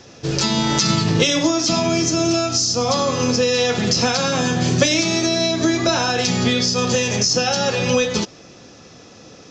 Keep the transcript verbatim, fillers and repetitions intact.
It was always a love songs every time, made everybody feel something inside, and with the